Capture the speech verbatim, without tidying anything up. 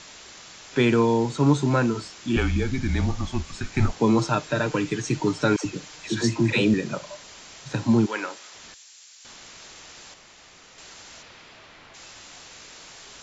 pero somos humanos y la habilidad que tenemos nosotros es que nos podemos adaptar a cualquier circunstancia. Eso es increíble, ¿no? Eso es muy bueno.